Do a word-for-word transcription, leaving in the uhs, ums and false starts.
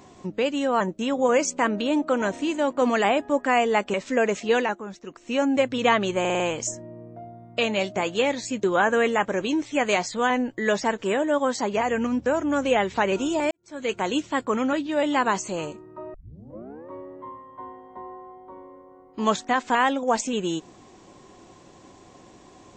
El Imperio Antiguo es también conocido como la época en la que floreció la construcción de pirámides. En el taller situado en la provincia de Asuán, los arqueólogos hallaron un torno de alfarería hecho de caliza con un hoyo en la base. Mostafa al-Wasiri